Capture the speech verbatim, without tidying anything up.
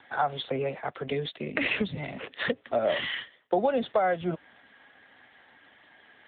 obviously I produced it. You know what I'm saying? uh, but what inspired you?